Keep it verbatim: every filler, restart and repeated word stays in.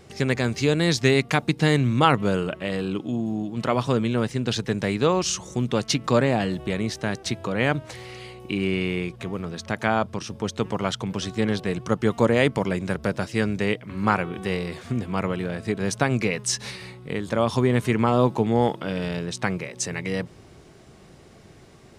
de canciones de Captain Marvel, el, un trabajo de mil novecientos setenta y dos junto a Chick Corea, el pianista Chick Corea, y que bueno, destaca por supuesto por las composiciones del propio Corea y por la interpretación de Marvel, de, de Marvel iba a decir, de Stan Getz. El trabajo viene firmado como eh, de Stan Getz en aquella